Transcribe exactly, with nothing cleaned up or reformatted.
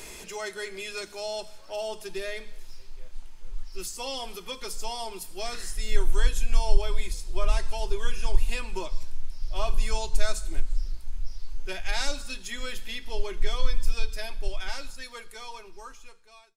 Enjoy great music all, all today. The Psalms, the book of Psalms, was the original, what, we, what I call the original hymn book of the Old Testament. That as the Jewish people would go into the temple, as they would go and worship God,